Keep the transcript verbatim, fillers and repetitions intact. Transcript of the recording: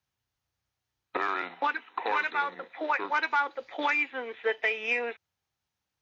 What, what about the po- What about the poisons that they use?